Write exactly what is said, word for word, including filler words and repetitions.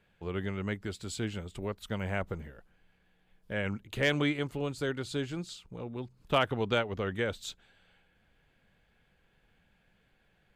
that are going to make this decision as to what's going to happen here. And can we influence their decisions? Well, we'll talk about that with our guests.